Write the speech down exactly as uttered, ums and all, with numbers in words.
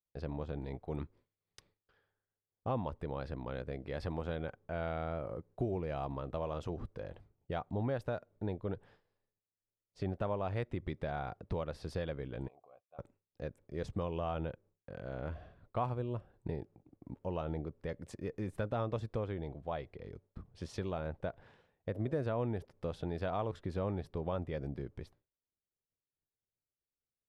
ja semmoisen niin kuin ammattimaisemman jotenkin ja semmoisen äh, kuuliaamman tavallaan suhteen. Ja mun mielestä niin kun, siinä tavallaan heti pitää tuoda se selville, niin kun, että, että jos me ollaan äh, kahvilla, niin ollaan, niin kun, tämä on tosi tosi niin kun vaikea juttu. Siis sillain, että, että miten se onnistut tuossa, niin se aluksikin se onnistuu vain tietyn tyyppistä